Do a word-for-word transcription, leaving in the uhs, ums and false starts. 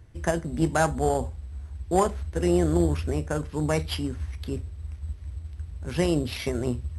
как бибобо, острый и нужный, как зубочистки. Женщины